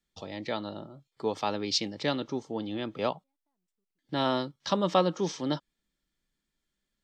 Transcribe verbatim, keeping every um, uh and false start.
讨厌这样的给我发的微信的，这样的祝福我宁愿不要。那他们发的祝福呢，